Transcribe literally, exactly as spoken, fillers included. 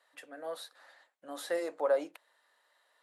Mucho menos, no sé, por ahí